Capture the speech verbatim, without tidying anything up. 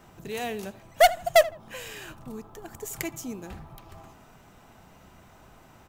Реально. Ой, ах ты скотина.